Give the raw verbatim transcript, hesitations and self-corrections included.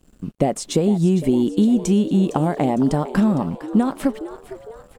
That's J U V E D E R M dot com. Not for